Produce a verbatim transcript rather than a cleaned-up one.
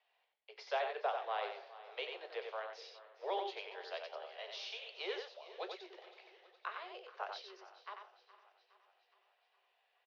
Excited about life, making a difference, world changers, I tell you. And she is one. What do you think? I thought she was